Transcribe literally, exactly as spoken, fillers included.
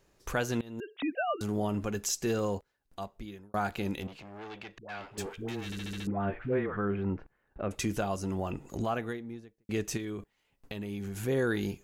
present in the two thousand one, but it's still upbeat and rocking, and you can really get down to it. This is my favorite version of two thousand one. A lot of great music to get to, and a very